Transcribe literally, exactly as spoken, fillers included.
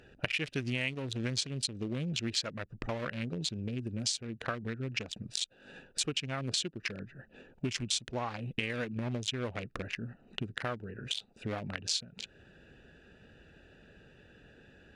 I shifted the angles of incidence of the wings, reset my propeller angles, and made the necessary carburetor adjustments, switching on the supercharger, which would supply air at normal zero height pressure to the carburetors throughout my descent.